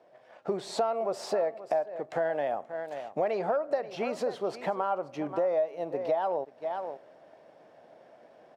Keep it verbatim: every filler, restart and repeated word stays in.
whose son was sick at Capernaum. When he heard that Jesus was come out of Judea into Galilee,